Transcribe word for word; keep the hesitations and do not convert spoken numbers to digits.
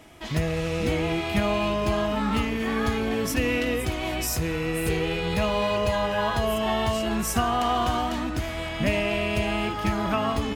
Make your music, sing your own song. Make your own